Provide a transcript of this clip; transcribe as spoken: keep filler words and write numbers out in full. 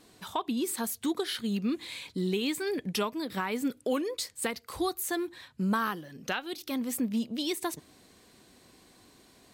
Hobbys hast du geschrieben: Lesen, Joggen, Reisen und seit kurzem Malen. Da würde ich gerne wissen, wie, wie ist das?